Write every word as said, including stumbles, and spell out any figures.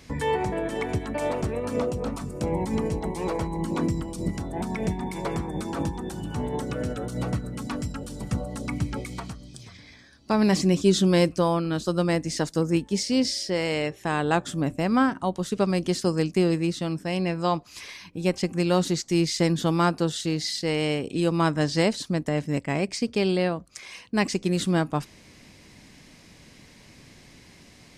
Πάμε να συνεχίσουμε τον, στον τομέα της αυτοδιοίκησης, ε, θα αλλάξουμε θέμα. Όπως είπαμε και στο δελτίο ειδήσεων, θα είναι εδώ για τις εκδηλώσεις της ενσωμάτωσης ε, η ομάδα ΖΕΦΣ με τα εφ δεκαέξι και λέω να ξεκινήσουμε από αυτό.